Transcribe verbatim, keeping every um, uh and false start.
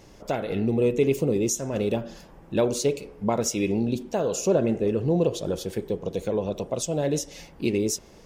el número de teléfono y de esa manera la URSEC va a recibir un listado solamente de los números a los efectos de proteger los datos personales y de esa